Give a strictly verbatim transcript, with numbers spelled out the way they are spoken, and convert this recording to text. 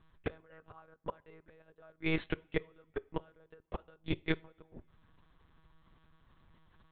તેમણે ભારત માટે બે હજાર વીસ ટોક્યો ઓલિમ્પિકમાં રજત પદક જીત્યું હતું.